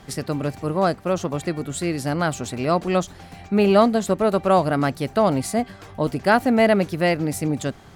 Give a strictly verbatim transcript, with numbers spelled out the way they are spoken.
σε τον Πρωθυπουργό εκπρόσωπος τύπου του ΣΥΡΙΖΑ Νάσος Ηλιόπουλος, μιλώντας στο πρώτο πρόγραμμα, και τόνισε ότι κάθε μέρα με κυβέρνηση Μητσοτάκη